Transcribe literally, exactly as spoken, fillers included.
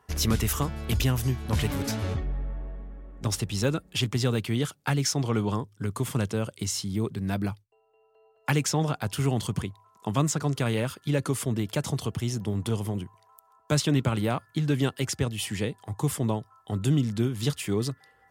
Timothée Frein et bienvenue dans Clé de voûte. Dans cet épisode, j'ai le plaisir d'accueillir Alexandre Lebrun, le cofondateur et C E O de Nabla. Alexandre a toujours entrepris. En vingt-cinq ans de carrière, il a cofondé quatre entreprises, dont deux revendues. Passionné par l'I A, il devient expert du sujet en cofondant en deux mille deux Virtuose,